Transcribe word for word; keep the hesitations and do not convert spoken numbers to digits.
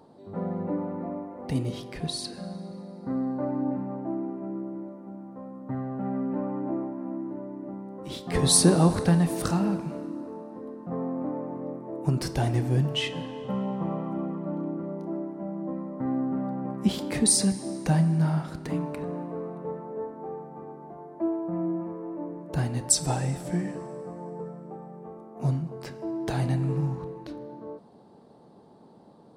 den ich küsse. Ich küsse auch deine Fragen und deine Wünsche. Ich küsse dein Nachdenken, deine Zweifel und deinen Mut.